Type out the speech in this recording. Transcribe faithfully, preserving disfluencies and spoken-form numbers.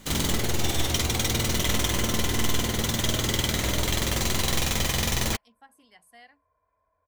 Es fácil de hacer.